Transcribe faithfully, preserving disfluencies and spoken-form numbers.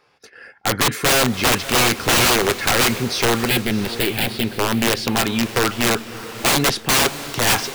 Our good friend, Judge Gary Clay, a retiring conservative in the State House in Columbia, somebody you've heard here on this podcast